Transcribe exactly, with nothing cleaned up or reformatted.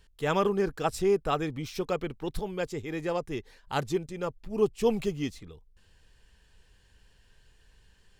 ক্যামেরুনের কাছে তাদের বিশ্বকাপের প্রথম ম্যাচে হেরে যাওয়াতে আর্জেন্টিনা পুরো চমকে গিয়েছিল।